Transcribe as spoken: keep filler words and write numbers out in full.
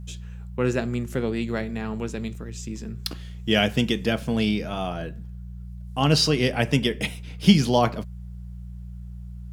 What does that mean for the league right now? And what does that mean for his season? Yeah, I think it definitely, uh, honestly, I think it, he's locked